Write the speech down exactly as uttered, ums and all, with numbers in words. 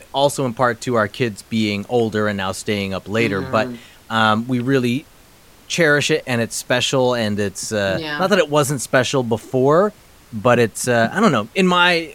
also in part to our kids being older and now staying up later. Mm-hmm. But um, we really cherish it, and it's special, and it's uh, yeah. not that it wasn't special before, but it's uh, I don't know. In my